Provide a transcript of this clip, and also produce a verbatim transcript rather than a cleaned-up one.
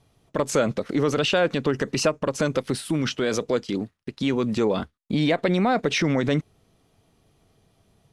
процентов и возвращают мне только пятьдесят процентов из суммы, что я заплатил. Такие вот дела. И я понимаю, почему мой Дань